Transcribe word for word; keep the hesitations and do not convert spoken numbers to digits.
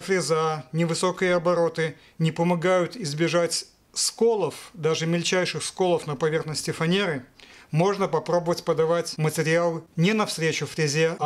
Фреза, невысокие обороты не помогают избежать сколов, даже мельчайших сколов на поверхности фанеры. Можно попробовать подавать материал не навстречу фрезе,